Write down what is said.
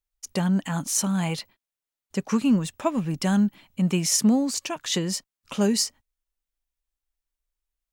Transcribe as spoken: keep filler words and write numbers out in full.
done outside. The cooking was probably done in these small structures close